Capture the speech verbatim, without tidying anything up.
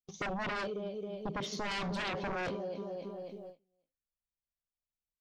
seguire i personaggi alla fine